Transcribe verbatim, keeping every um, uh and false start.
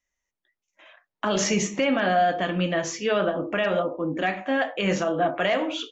El sistema de determinació del preu del contracte és el de preus